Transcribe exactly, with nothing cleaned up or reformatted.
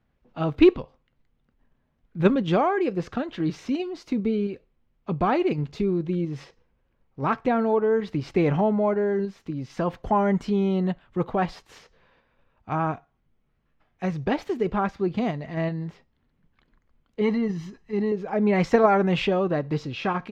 of people. The majority of this country seems to be abiding to these lockdown orders, these stay-at-home orders, these self-quarantine requests, uh, as best as they possibly can. And it is, it is, I mean, I said a lot on this show that this is shocking.